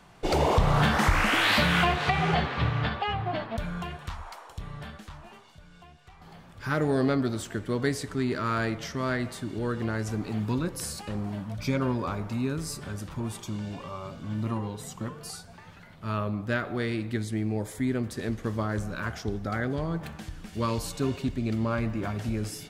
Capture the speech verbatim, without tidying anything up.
How do I remember the script? Well, basically I try to organize them in bullets and general ideas as opposed to uh, literal scripts. Um, that way it gives me more freedom to improvise the actual dialogue while still keeping in mind the ideas